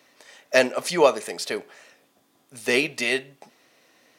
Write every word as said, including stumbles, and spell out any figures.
and a few other things too. They did